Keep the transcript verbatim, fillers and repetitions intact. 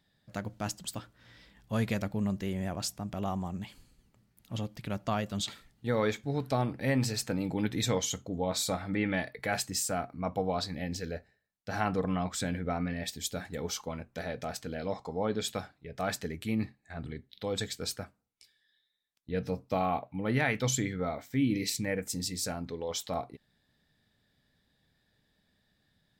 Tai kun pääsi tämmöistä oikeita kunnon tiimiä vastaan pelaamaan, niin osoitti kyllä taitonsa. Joo, jos puhutaan Ensestä niin kuin nyt isossa kuvassa, viime kästissä mä povasin Enselle tähän turnaukseen hyvää menestystä ja uskon, että he taistelee lohkovoitosta ja taistelikin. Hän tuli toiseksi tästä. Ja tota, mulla jäi tosi hyvä fiilis Nertsin sisääntulosta.